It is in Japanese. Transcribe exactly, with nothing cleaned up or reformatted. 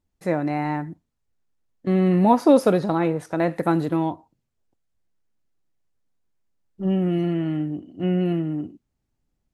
ですよね。うん、もうそろそろじゃないですかねって感じの。うん、うん。